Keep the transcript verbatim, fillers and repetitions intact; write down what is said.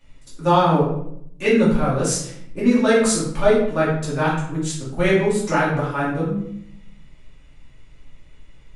Thou, in the palace, any lengths of pipe like to that which the Quabos drag behind them?